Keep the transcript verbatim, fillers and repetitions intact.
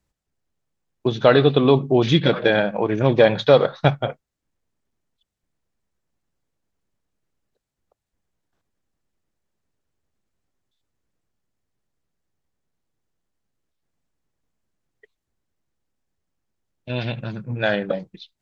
उस गाड़ी को तो लोग ओजी कहते हैं, ओरिजिनल गैंगस्टर। नहीं नहीं।